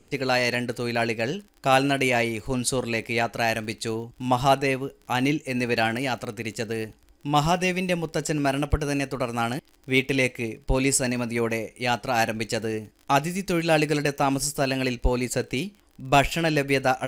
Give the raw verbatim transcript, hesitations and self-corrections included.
ായ രണ്ട് തൊഴിലാളികൾ കാൽനടയായി ഹുൻസൂറിലേക്ക് യാത്ര ആരംഭിച്ചു. മഹാദേവ്, അനിൽ എന്നിവരാണ് യാത്ര തിരിച്ചത്. മഹാദേവിന്റെ മുത്തച്ഛൻ മരണപ്പെട്ടതിനെ തുടർന്നാണ് വീട്ടിലേക്ക് പോലീസ് അനുമതിയോടെ യാത്ര ആരംഭിച്ചത്. അതിഥി തൊഴിലാളികളുടെ താമസ സ്ഥലങ്ങളിൽ പോലീസ് എത്തി ഭക്ഷണ ലഭ്യത